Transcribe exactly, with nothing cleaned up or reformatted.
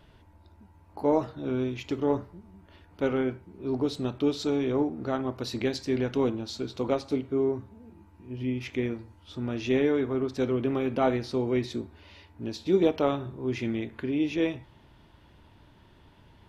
ko iš tikrųjų per ilgus metus jau galima pasigesti Lietuvoje, nes stogastulpių ryškiai sumažėjo, įvairūs tie draudimai davė savo vaisių, nes jų vietą užėmė kryžiai.